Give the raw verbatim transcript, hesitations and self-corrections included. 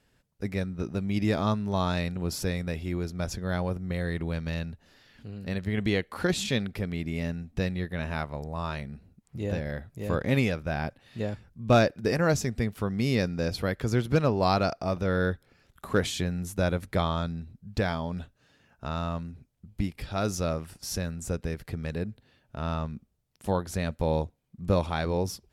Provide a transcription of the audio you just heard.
again, the, the media online was saying that he was messing around with married women. Mm. And if you're going to be a Christian comedian, then you're going to have a line yeah. there yeah. for any of that. Yeah. But the interesting thing for me in this, right, because there's been a lot of other Christians that have gone down um, because of sins that they've committed. Um, for example, Bill Hybels